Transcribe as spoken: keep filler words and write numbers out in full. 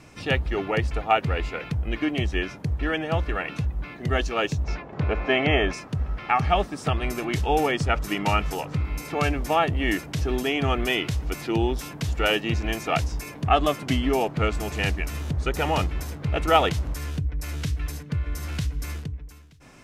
check your waist to height ratio. And the good news is, you're in the healthy range. Congratulations. The thing is, our health is something that we always have to be mindful of. So I invite you to lean on me for tools, strategies, and insights. I'd love to be your personal champion. So come on, let's rally.